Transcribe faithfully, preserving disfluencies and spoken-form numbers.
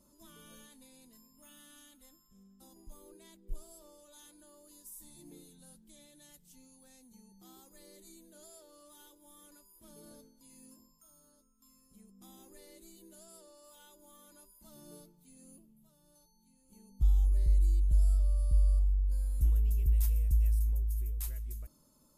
whining and grinding up on that pole. I know you see me looking at you, and you already know I wanna fuck you. You already know I wanna fuck you. You already know, girl. Money in the air as Mo feel. Grab your bike.